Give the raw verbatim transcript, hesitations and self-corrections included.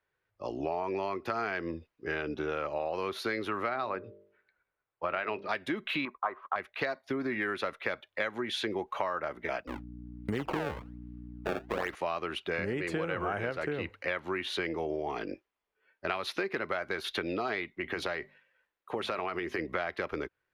a long, long time, and uh, all those things are valid. But I don't. I do keep. I, I've kept through the years. I've kept every single card I've gotten. Me too. Birthday, Father's Day, Me I mean, too. whatever it I is. I too. keep every single one. And I was thinking about this tonight because I, of course, I don't have anything backed up in the